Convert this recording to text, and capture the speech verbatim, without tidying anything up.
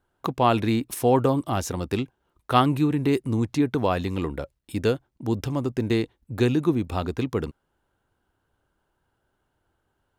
പാൽരി ഫോഡോംഗ് ആശ്രമത്തിൽ കാംഗ്യൂരിന്റെ നൂറ്റിയെട്ട് വാല്യങ്ങളുണ്ട്, ഇത് ബുദ്ധമതത്തിന്റെ ഗെലുഗ് വിഭാഗത്തിൽ പെടുന്നു.